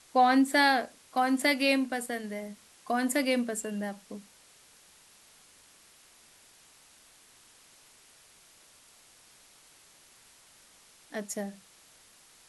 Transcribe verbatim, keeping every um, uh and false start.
कौन सा कौन सा गेम पसंद है? कौन सा गेम पसंद है आपको? अच्छा।